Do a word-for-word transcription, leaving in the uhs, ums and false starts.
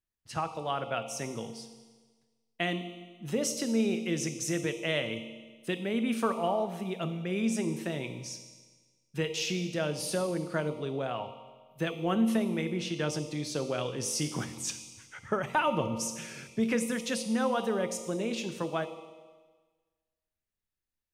We talk a lot about singles. And this to me is exhibit A, that maybe for all the amazing things that she does so incredibly well, that one thing maybe she doesn't do so well is sequence her albums, because there's just no other explanation for what